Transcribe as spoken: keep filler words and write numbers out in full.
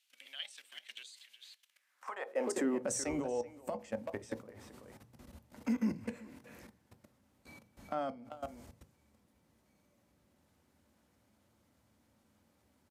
It'd be nice if we could just put it into a single function, basically. um, um,